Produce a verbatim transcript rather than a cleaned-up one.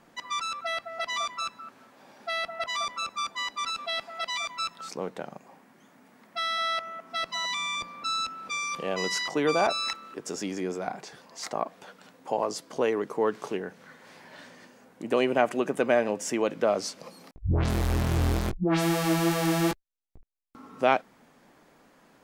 Slow it down. And let's clear that. It's as easy as that. Stop, pause, play, record, clear. You don't even have to look at the manual to see what it does. That